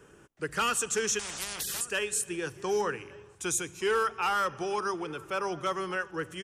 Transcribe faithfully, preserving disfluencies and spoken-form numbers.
The Constitution states the authority to secure our border when the federal government refuses